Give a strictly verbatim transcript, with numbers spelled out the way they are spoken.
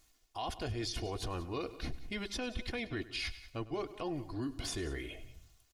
After his wartime work, he returned to Cambridge and worked on group theory.